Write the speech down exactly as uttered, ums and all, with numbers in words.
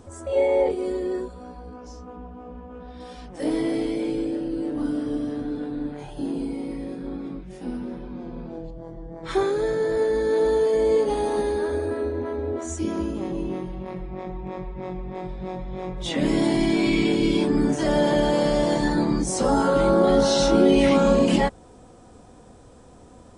Trains and soaring machines.